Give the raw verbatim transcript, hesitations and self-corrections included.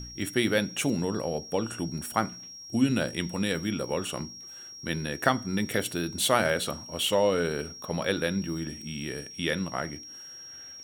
F B vandt to nul over Boldklubben Frem, uden at imponere vildt og voldsomt. Men øh, kampen den kastede den sejr af sig, og så øh, kommer alt andet jo i, i, i anden række.